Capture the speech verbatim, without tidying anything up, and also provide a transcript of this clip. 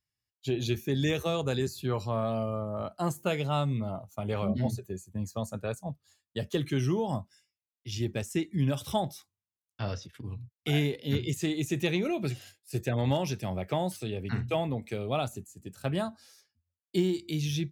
J'ai, j'ai fait l'erreur d'aller sur euh, Instagram. Enfin, l'erreur, mmh. non, c'était, c'était une expérience intéressante. Il y a quelques jours, j'y ai passé une heure trente. Ah, c'est fou. Et, ouais. et, et, c'est, et c'était rigolo parce que c'était un moment, j'étais en vacances, il y avait mmh. du temps, donc euh, voilà, c'était, c'était très bien. Et, et j'ai